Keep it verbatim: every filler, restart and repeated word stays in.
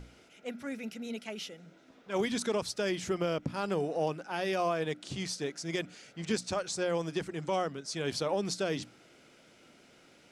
improving communication. Now, we just got off stage from a panel on A I and acoustics. And again, you've just touched there on the different environments, you know, so on the stage,